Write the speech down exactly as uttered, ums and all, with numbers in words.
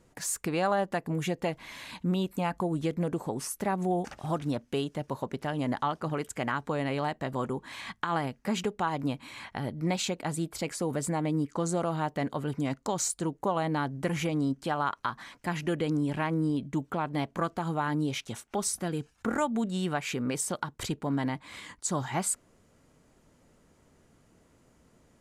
skvěle, tak můžete mít nějakou jednoduchou stravu, hodně pijte, pochopitelně nealkoholické nápoje, nejlépe vodu, ale každopádně dnešek a zítřek jsou ve znamení kozoroha, ten ovlivňuje kostru, kolena, držení těla a každodenní ranní důkladné protahování ještě v posteli probudí vaši mysl a připomene, co hezky